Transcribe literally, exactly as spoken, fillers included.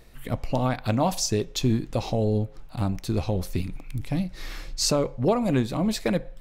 apply an offset to the whole um, to the whole thing. Okay, so what I'm going to do is I'm just going to